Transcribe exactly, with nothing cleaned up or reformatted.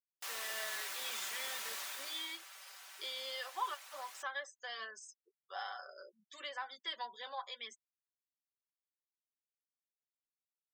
euh, les jeux de fruits. Et voilà, donc ça reste... Euh, bah, tous les invités vont vraiment aimer ça.